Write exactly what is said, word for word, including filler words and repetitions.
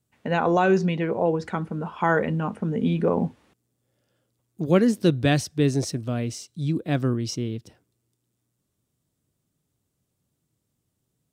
And that allows me to always come from the heart and not from the ego. What is the best business advice you ever received?